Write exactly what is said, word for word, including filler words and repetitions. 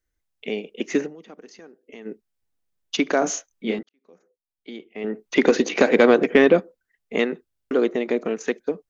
eh, existe mucha presión en chicas y en chicos, y en chicos y chicas que cambian de género, en lo que tiene que ver con el sexo,